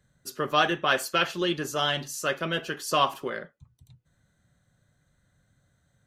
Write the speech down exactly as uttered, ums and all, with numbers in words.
is provided by specially designed psychometric software.